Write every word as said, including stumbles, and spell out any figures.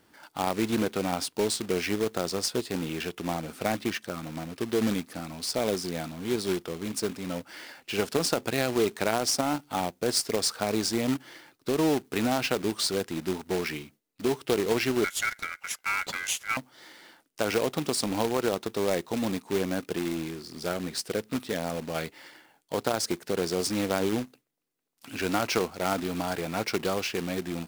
A vidíme to na spôsobe života zasvetených, že tu máme františkánov, máme tu dominikánov, salesiánov, jezuitov, vincentínov. Čiže v tom sa prejavuje krása a pestrosť chariziem, ktorú prináša Duch Svätý, Duch Boží. Duch, ktorý oživuje. Takže o tomto som hovoril a toto aj komunikujeme pri vzájomných stretnutiach alebo aj otázky, ktoré zaznievajú, že na čo Rádio Mária, na čo ďalšie médium